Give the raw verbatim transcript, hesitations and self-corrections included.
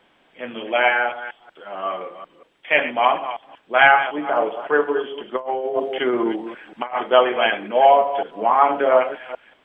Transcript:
in the last uh, ten months. Last week, I was privileged to go to Machiavelli Land North, to Rwanda,